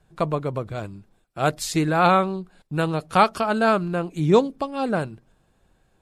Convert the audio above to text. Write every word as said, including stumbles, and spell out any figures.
kabagabagan, at silang nangakakaalam ng iyong pangalan,